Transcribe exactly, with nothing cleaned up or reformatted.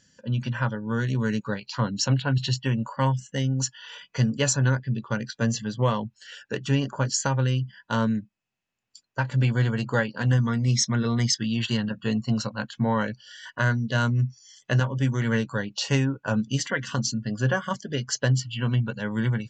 and you can have a really, really great time. Sometimes just doing craft things can, yes, I know that can be quite expensive as well, but doing it quite savvily, um, that can be really, really great. I know my niece, my little niece, will usually end up doing things like that tomorrow, and um, and that would be really, really great too. Um, Easter egg hunts and things, they don't have to be expensive, do you know what I mean? But they're really, really